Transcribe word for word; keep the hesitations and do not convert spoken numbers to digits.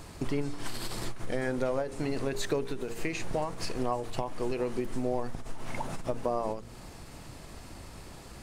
And uh, let me let's go to the fish box, and I'll talk a little bit more about